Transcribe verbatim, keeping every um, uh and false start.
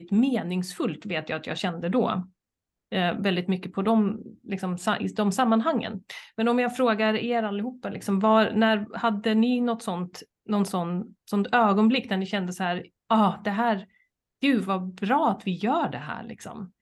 meningsfullt, vet jag att jag kände då. Eh, väldigt mycket på de, liksom, i de sammanhangen. Men om jag frågar er allihopa, liksom, var, när hade ni något sånt, någon sån, sånt ögonblick där ni kände så här, ah, det här, gud vad bra att vi gör det här liksom.